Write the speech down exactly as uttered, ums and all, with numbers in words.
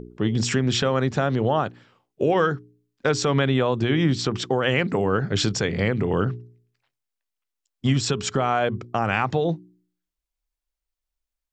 where you can stream the show anytime you want. Or, as so many of y'all do, you subs- or and or, I should say and or, you subscribe on Apple,